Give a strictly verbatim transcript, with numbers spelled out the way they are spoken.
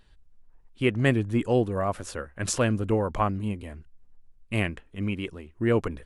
He admitted the older officer and slammed the door upon me again, and immediately reopened it.